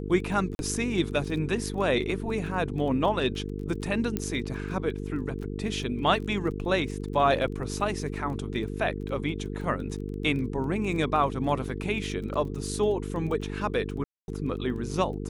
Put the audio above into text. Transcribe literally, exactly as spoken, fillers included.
We can perceive that in this way, if we had more knowledge, the tendency to habit through repetition might be replaced by a precise account of the effect of each occurrence in bringing about a modification of the sort from which habit would ultimately result.